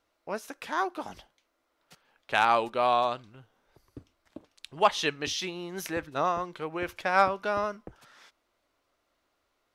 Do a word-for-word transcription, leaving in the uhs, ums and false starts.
Where's the cow gone? Cow gone. Washing machines live longer with cow gone.